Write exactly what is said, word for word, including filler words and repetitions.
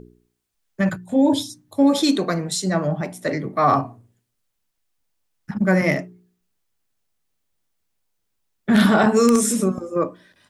なんかコーヒー、コーヒーとかにもシナモン入ってたりとか、なんかね、あ、そうそうそうそう。